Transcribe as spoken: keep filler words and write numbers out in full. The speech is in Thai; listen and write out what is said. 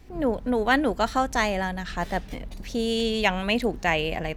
หนูหนูว่าหนูก็เข้าใจแล้วนะคะแต่พี่ยังไม่ถูกใจอะไร